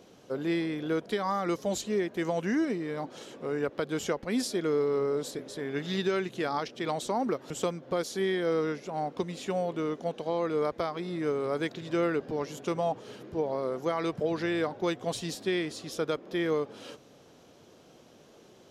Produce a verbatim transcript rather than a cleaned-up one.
Les, le terrain, le foncier a été vendu, et il euh, n'y a pas de surprise, c'est le, c'est, c'est le Lidl qui a racheté l'ensemble. Nous sommes passés euh, en commission de contrôle à Paris euh, avec Lidl pour justement pour euh, voir le projet, en quoi il consistait et s'il s'adaptait euh,